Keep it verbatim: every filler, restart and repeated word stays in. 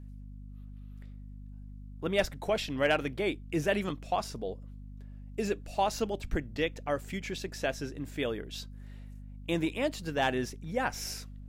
Let me ask a question right out of the gate. Is that even possible? Is it possible to predict our future successes and failures? And the answer to that is yes.